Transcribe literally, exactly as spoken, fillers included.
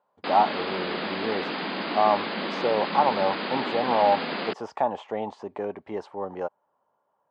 Got it over the years. Um, so I don't know. In general, it's just kind of strange to go to P S four and be like,